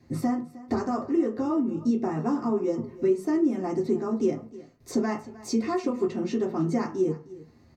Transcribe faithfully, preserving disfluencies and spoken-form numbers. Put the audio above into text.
三、达到略高于一百万澳元，为三年来的最高点。此外，其他首府城市的房价也